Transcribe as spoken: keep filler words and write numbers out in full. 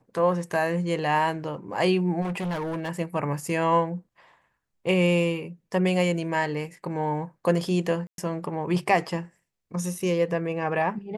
todo se está deshielando, hay muchas lagunas en formación, eh, también hay animales como conejitos, que son como vizcachas, no sé si ella también habrá.